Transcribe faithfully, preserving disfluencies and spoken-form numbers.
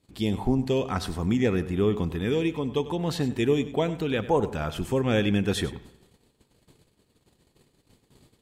quien junto a su familia retiró el contenedor y contó cómo se enteró y cuánto le aporta a su forma de alimentación.